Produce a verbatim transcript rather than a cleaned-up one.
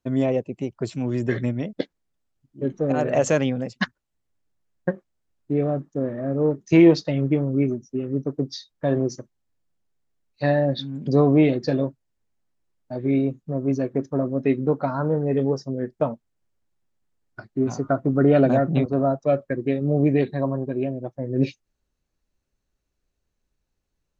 कमी आ जाती थी कुछ मूवीज देखने में। ये तो है यार यार। ऐसा नहीं होना चाहिए। ये बात तो है यार, वो थी उस टाइम की मूवीज ऐसी, अभी तो कुछ कर नहीं सकते। खैर, हम्म, जो भी है चलो। अभी मैं भी जाके थोड़ा बहुत एक दो काम है मेरे वो समेटता हूँ। बाकी हाँ, वैसे काफी बढ़िया मैं लगा अपनी। तुमसे बात बात करके, मूवी देखने का मन कर गया मेरा फाइनली।